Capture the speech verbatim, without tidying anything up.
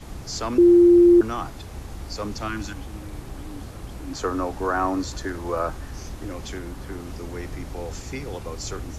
Some are not. Sometimes there's sort of no grounds to, uh, you know, to, to the way people feel about certain